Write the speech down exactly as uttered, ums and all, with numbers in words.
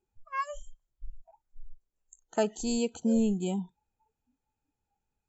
какие книги